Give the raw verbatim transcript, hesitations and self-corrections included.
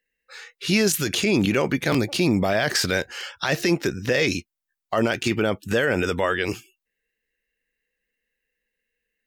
He is the king. You don't become the king by accident. I think that they are not keeping up their end of the bargain.